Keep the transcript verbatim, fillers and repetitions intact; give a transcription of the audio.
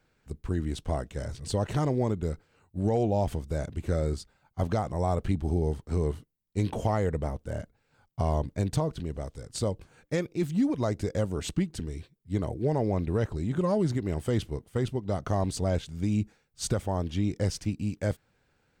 the previous podcast. And so I kind of wanted to roll off of that because I've gotten a lot of people who have who have inquired about that um, and talked to me about that. So, and if you would like to ever speak to me, you know, one-on-one directly, you can always get me on Facebook, facebook.com slash the Stefan G, S T E F